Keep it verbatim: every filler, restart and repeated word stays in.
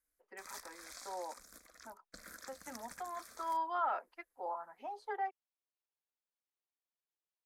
するかというと、なんか私もともとは結構あの編集ライ